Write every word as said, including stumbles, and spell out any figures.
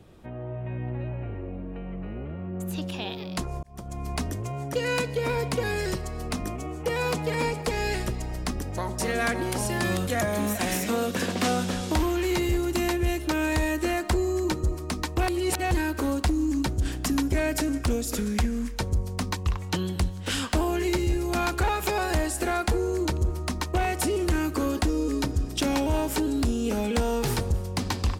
Take care. Yeah, yeah, yeah. Yeah, yeah, yeah. Until I need some, yeah. Oh, oh, only you, they make my head a cool. What you said I go do to get too close to you? Mm. Only you, I call for extra cool. What you I go do? Show off me your love.